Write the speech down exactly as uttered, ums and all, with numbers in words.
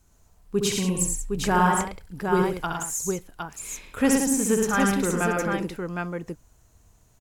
which means which God, God with us. With us. Christmas is a time, Christmas to, remember is a time the, to remember the